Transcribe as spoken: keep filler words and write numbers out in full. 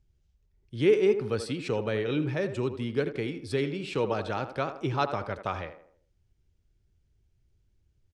یہ ایک وسیع شعبۂ علم ہے جو دیگر کئی ذیلی شعبہ جات کا احاطہ کرتا ہے۔